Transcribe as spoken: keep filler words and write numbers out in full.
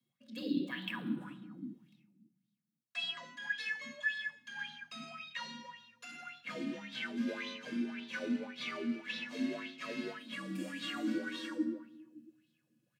D.